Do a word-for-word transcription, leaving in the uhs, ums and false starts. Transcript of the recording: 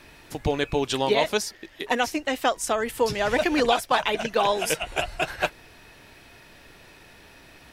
Football Netball Geelong yeah. office. And I think they felt sorry for me. I reckon we lost by eighty goals.